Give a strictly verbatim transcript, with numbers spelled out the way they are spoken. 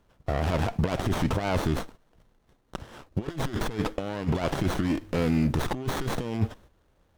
uh, had Black History classes. What is your take on Black history in the school system